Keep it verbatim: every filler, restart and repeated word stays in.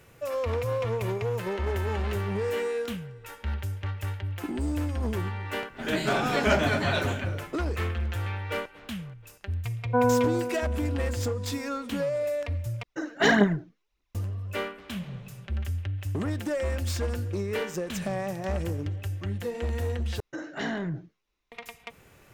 Speak happiness, oh children. Redemption is at hand. Redemption.